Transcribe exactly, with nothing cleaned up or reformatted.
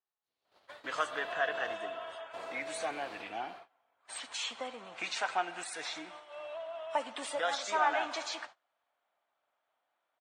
میخواست به پره پریده بود. دیگه دوستم نداری نه؟ تو چی داری میگی؟ هیچ وقت منو دوست داشتی؟ اگه دوست داشتی الان اینجا چی